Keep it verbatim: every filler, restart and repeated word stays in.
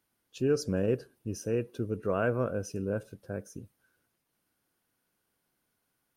"Cheers, mate," he said to the driver as he left the taxi.